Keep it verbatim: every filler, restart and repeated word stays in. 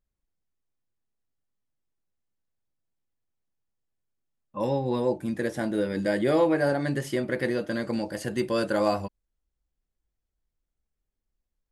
Oh, oh, qué interesante, de verdad. Yo verdaderamente siempre he querido tener como que ese tipo de trabajo.